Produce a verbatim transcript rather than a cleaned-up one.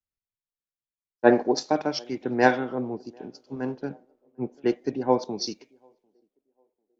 Sein Großvater spielte mehrere Musikinstrumente und pflegte die Hausmusik.